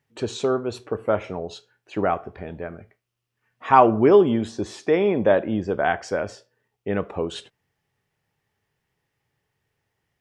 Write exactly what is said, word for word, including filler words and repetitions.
to service professionals throughout the pandemic? How will you sustain that ease of access in a post